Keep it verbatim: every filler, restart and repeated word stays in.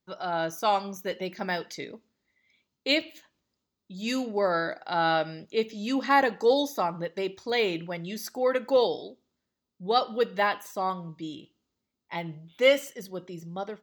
uh, songs that they come out to. If you were, um, if you had a goal song that they played when you scored a goal, what would that song be? And this is what these motherfuckers